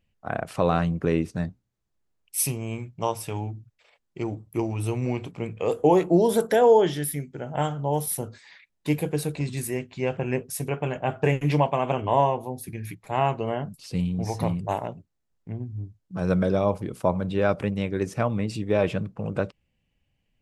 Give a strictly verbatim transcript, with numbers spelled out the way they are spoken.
a falar inglês, né? Sim, nossa, eu, eu, eu uso muito, pro, eu, eu uso até hoje, assim, pra, ah, nossa, o que que a pessoa quis dizer aqui? Apre- Sempre apre- aprende uma palavra nova, um significado, né? Sim, Um sim. vocabulário. Uhum. Mas a melhor vi- forma de aprender inglês é realmente viajando para um lugar